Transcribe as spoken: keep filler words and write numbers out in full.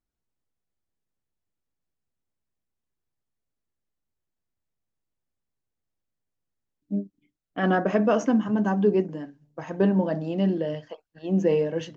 مم. انا بحب اصلا محمد عبده جدا، بحب المغنيين الخليجيين زي راشد